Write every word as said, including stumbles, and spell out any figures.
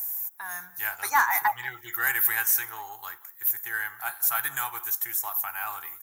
Um, yeah, but yeah, I, I mean, it would be great if we had single, like, if Ethereum, I, so I didn't know about this two slot finality.